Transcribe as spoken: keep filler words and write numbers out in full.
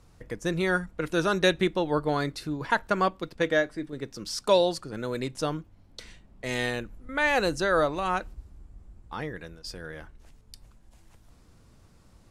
that gets in here. But if there's undead people, we're going to hack them up with the pickaxe, see if we get some skulls, because I know we need some. And man, is there a lot iron in this area.